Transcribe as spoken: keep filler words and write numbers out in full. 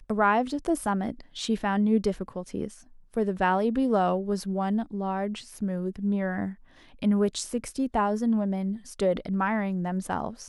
Arrived at the summit, she found new difficulties, for the valley below was one large, smooth mirror, in which sixty thousand women stood admiring themselves.